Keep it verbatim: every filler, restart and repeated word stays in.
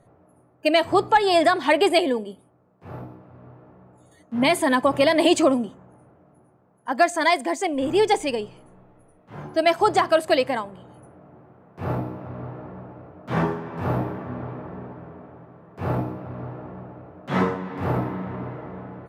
कि मैं खुद पर यह इल्जाम हरगिज नहीं लूंगी। मैं सना को अकेला नहीं छोड़ूंगी। अगर सना इस घर से मेरी वजह से गई है तो मैं खुद जाकर उसको लेकर आऊंगी।